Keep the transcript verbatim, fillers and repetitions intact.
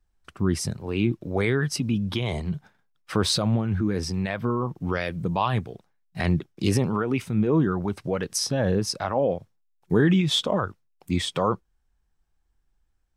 recently where to begin for someone who has never read the Bible and isn't really familiar with what it says at all. Where do you start? Do you start